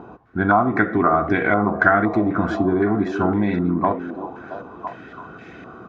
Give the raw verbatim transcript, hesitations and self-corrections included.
Le navi catturate erano cariche di considerevoli somme in